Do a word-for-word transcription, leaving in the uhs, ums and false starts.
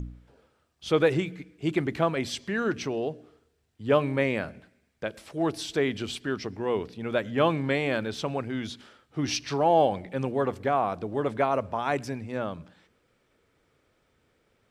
so that he, he can become a spiritual young man, that fourth stage of spiritual growth. You know, that young man is someone who's, who's strong in the Word of God. The Word of God abides in him.